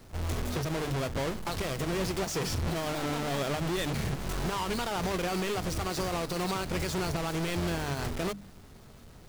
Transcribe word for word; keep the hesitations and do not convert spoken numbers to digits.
Sense morir un jugat, Pol? El què? Que no hi hagi classes? No, no, no, no l'ambient. No, a mi m'agrada molt, realment, la Festa Major de l'Autònoma crec que és un esdeveniment eh, que no...